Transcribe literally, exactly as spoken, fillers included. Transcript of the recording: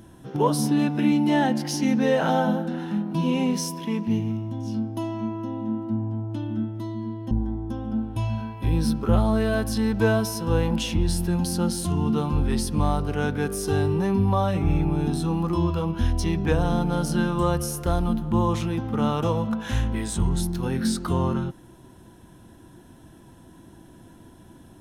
После принять к себе, а не истребить. Избрал я тебя своим чистым сосудом, весьма драгоценным моим изумрудом. Тебя называть станут Божий пророк из уст твоих скоро.